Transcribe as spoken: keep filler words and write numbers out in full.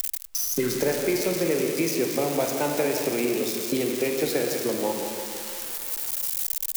Los tres pisos del edificio fueron bastante destruidos y el techo se desplomó.